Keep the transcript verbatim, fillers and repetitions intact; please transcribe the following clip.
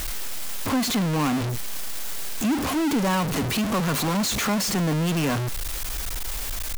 Question one. You pointed out that people have lost trust in the media.